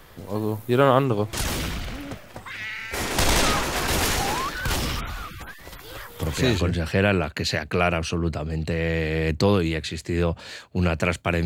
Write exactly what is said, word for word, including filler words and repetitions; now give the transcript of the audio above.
Also, jeder eine andere. Propia sí, consejera, sí. En la que sea clara absolutamente todo y ha existido una transparencia.